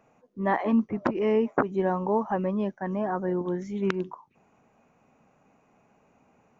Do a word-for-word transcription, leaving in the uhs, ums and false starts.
na N P P A kugira ngo hamenyekane abayobozi b ibigo